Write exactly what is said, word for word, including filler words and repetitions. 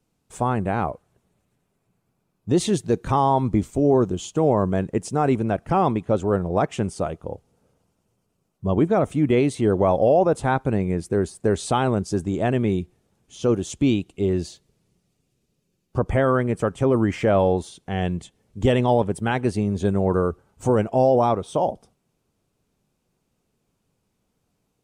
find out. This is the calm before the storm, and it's not even that calm because we're in an election cycle. Well, we've got a few days here while all that's happening is there's there's silence as the enemy, so to speak, is preparing its artillery shells and getting all of its magazines in order for an all-out assault.